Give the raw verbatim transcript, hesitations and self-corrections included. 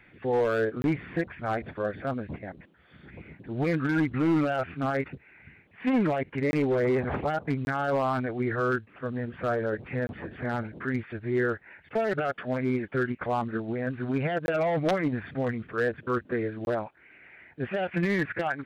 for at least six nights for our summit attempt. The wind really blew last night. Seemed like it anyway, and the flapping nylon that we heard from inside our tents, it sounded pretty severe. It's probably about twenty to thirty kilometer winds, and we had that all morning this morning for Ed's birthday as well. This afternoon it's gotten